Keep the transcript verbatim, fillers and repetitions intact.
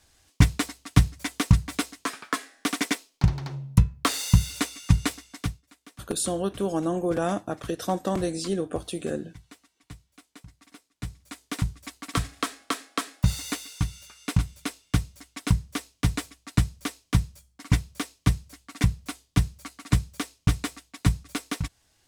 Son retour en Angola après trente ans d'exil au Portugal.